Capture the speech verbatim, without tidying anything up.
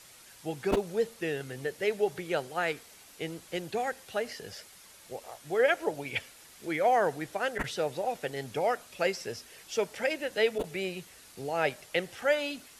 will go with them and that they will be a light in, in dark places. Wherever we, we are, we find ourselves often in dark places. So pray that they will be light, and pray